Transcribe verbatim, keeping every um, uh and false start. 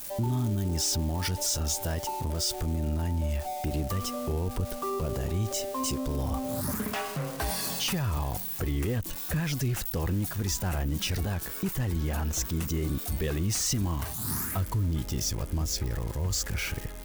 но она не сможет создать воспоминания, передать опыт, подарить тепло. Чао! Привет! Каждый вторник в ресторане «Чердак» итальянский день Белиссимо. Окунитесь в атмосферу роскоши